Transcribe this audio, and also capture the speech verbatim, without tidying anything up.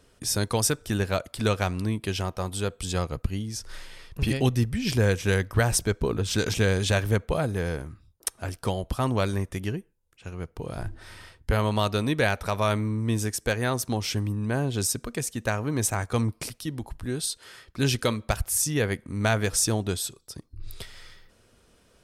c'est un concept qu'il, ra- qu'il a ramené, que j'ai entendu à plusieurs reprises. Puis okay. au début, je le, je le graspais pas. Là. Je, je, j'arrivais pas à le, à le comprendre ou à l'intégrer. J'arrivais pas à... Puis à un moment donné, ben, à travers mes expériences, mon cheminement, je sais pas qu'est-ce qui est arrivé, mais ça a comme cliqué beaucoup plus. Puis là, j'ai comme parti avec ma version de ça, t'sais.